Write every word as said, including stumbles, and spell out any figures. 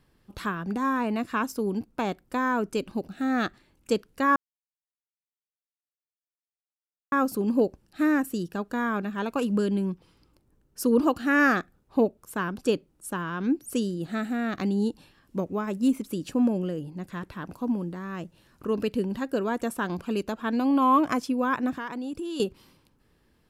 ถามได้นะคะศูนย์ แปด เก้า เจ็ด หก ห้า เจ็ด เก้า ศูนย์ หก ห้า สี่ เก้า เก้านะคะแล้วก็อีกเบอร์นึงศูนย์ หก ห้า หก สาม เจ็ด สาม สี่ ห้า ห้าอันนี้บอกว่ายี่สิบสี่ชั่วโมงเลยนะคะถามข้อมูลได้รวมไปถึงถ้าเกิดว่าจะสั่งผลิตภัณฑ์น้องๆอาชีวะนะคะอันนี้ที่